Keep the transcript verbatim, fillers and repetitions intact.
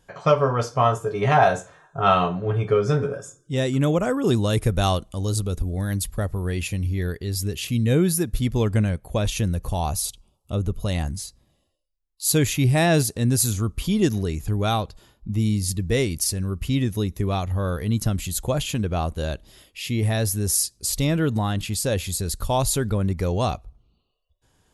clever response that he has um, when he goes into this. Yeah, you know, what I really like about Elizabeth Warren's preparation here is that she knows that people are going to question the cost of the plans. So she has, and this is repeatedly throughout these debates and repeatedly throughout her, anytime she's questioned about that, she has this standard line she says, she says, costs are going to go up.